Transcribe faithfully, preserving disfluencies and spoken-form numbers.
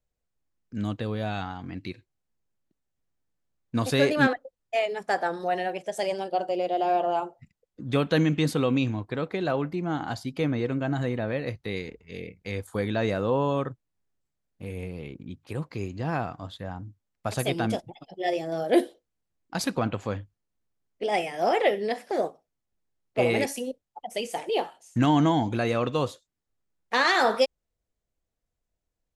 No te voy a mentir. No Es que sé, y últimamente eh, no está tan bueno lo que está saliendo en cartelera, la verdad. yo también pienso lo mismo. Creo que la última, así que me dieron ganas de ir a ver, este, eh, eh, fue Gladiador, eh, y creo que ya, o sea, pasa Hace que muchos también... años Gladiador. ¿Hace cuánto fue? Gladiador, no es como por lo menos Eh, cinco o seis años. no, no, Gladiador dos. Ah, ok.